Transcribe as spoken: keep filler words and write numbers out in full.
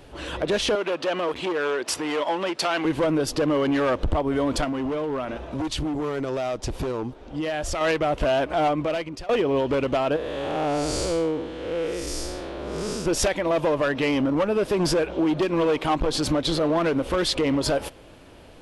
I just showed a demo here. It's the only time we've run this demo in Europe, probably the only time we will run it. Which we weren't allowed to film. Yeah, sorry about that, um, but I can tell you a little bit about it. The second level of our game, and one of the things that we didn't really accomplish as much as I wanted in the first game was that